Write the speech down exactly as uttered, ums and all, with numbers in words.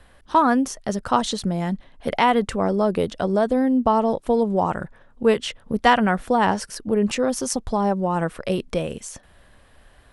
Hans, as a cautious man, had added to our luggage a leathern bottle full of water, which, with that in our flasks, would ensure us a supply of water for eight days.